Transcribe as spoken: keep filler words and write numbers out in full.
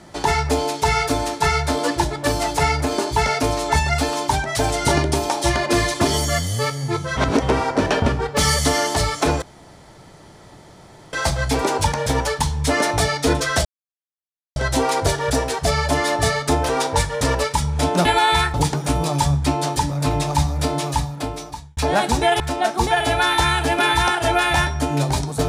La cumbia, la cumbia,